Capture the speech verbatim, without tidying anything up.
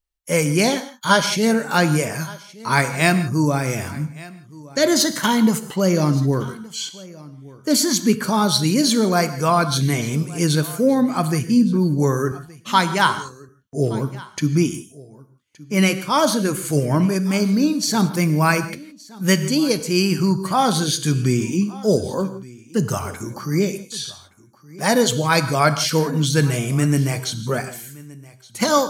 Ehyeh asher ayeh, I am who I am, that is a kind of play on words. This is because the Israelite God's name is a form of the Hebrew word hayah, or to be. In a causative form, it may mean something like the deity who causes to be, or the God who creates. That is why God shortens the name in the next breath. Tell